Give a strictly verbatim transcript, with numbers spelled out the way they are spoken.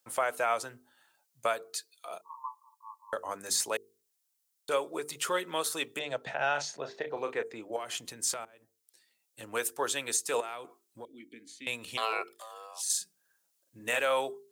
five thousand, but uh, on this slate. So with Detroit mostly being a pass, let's take a look at the Washington side. And with Porzingis still out, what we've been seeing here, Neto